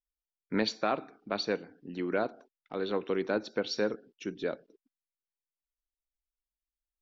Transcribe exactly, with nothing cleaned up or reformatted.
Més tard va ser lliurat a les autoritats per ser jutjat.